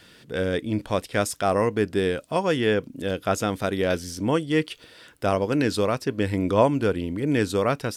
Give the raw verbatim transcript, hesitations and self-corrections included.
این پادکست قرار بده. آقای غضنفری عزیز، ما یک در واقع نظارت به هنگام داریم، یه نظارت از